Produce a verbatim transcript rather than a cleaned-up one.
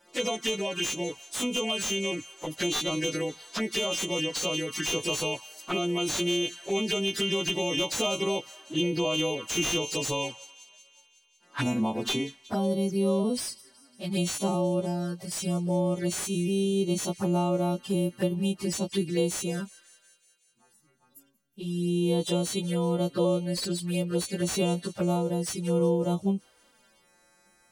깨닫게 도와주시고 순종할 수 있는 복된 시간 되도록 함께 하시고 역사하여 주시옵소서. 하나님 말씀이 온전히 들려지고 역사하도록 인도하여 주시옵소서. 하나님 아버지, Padre Dios, en esta hora deseamos recibir esa palabra que permites a tu iglesia. Y allá, Señor, a todos nuestros miembros que reciban tu palabra, el Señor ora junto